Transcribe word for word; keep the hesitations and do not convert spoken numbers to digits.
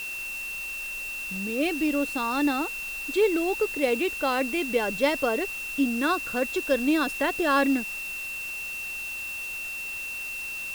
में बिरोसान आं जे लोक क्रैडिट कार्ड दे ब्याजै पर इन्ना खर्च करने आस्तै त्यार न।